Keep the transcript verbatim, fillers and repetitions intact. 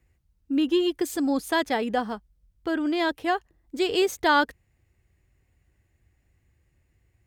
मिगी इक समोसा चाहिदा हा पर उ'नें आखेआ जे एह् स्टाक